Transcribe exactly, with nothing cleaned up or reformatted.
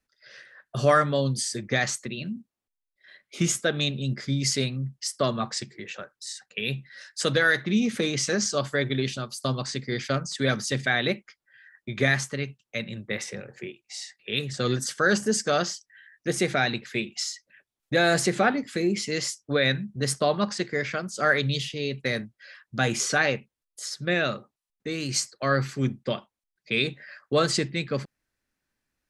hormones gastrin, histamine-increasing stomach secretions. Okay, so there are three phases of regulation of stomach secretions. We have cephalic, gastric, and intestinal phase. Okay, so let's first discuss the cephalic phase. The cephalic phase is when the stomach secretions are initiated by sight, smell, taste, or food thought. Okay, once you think of